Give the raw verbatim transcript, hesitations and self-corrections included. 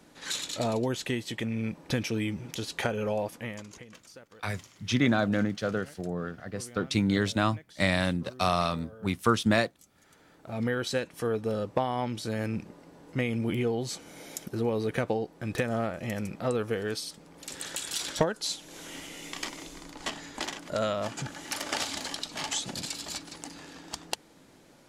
Uh, worst case, you can potentially just cut it off and paint it separate. I, Judy and I have known each other for, I guess, thirteen years now. And um, we first met. A mirror set for the bombs and main wheels, as well as a couple antenna and other various parts. Uh,